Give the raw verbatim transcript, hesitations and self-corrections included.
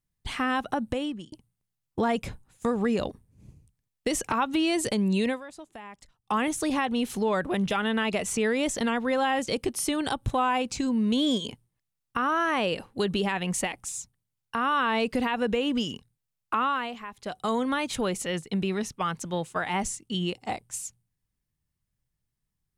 have a baby. Like, for real. This obvious and universal fact honestly had me floored when John and I got serious and I realized it could soon apply to me. I would be having sex. I could have a baby. I have to own my choices and be responsible for sex.